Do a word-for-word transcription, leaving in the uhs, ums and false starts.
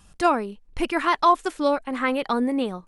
Dory, pick your hat off the floor and hang it on the nail.